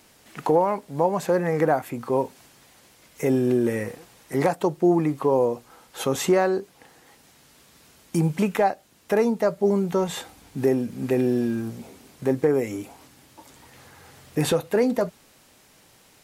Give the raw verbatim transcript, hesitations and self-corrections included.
Como vamos a ver en el gráfico, el, el gasto público social implica treinta puntos del, del, del P B I. De esos treinta